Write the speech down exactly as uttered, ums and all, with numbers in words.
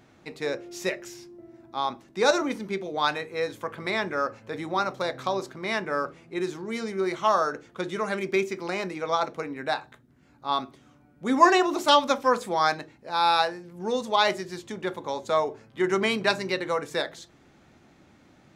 into six. Um, the other reason people want it is for Commander, that if you want to play a colorless Commander, it is really, really hard because you don't have any basic land that you're allowed to put in your deck. Um, we weren't able to solve the first one. Uh, rules-wise, it's just too difficult, so your domain doesn't get to go to six.